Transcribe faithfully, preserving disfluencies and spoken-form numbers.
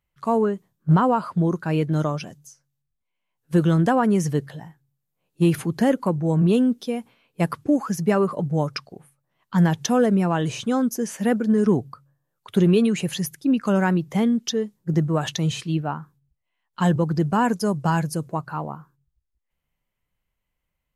szkoły mała chmurka jednorożec. Wyglądała niezwykle. Jej futerko było miękkie jak puch z białych obłoczków, a na czole miała lśniący srebrny róg, który mienił się wszystkimi kolorami tęczy, gdy była szczęśliwa, albo gdy bardzo, bardzo płakała.